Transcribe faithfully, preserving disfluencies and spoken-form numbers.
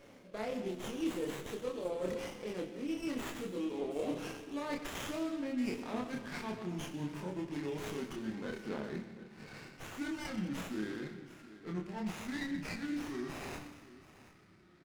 Baby Jesus to the Lord in obedience to the law, like so many other couples were probably also doing that day. Simeon was there, and upon seeing Jesus,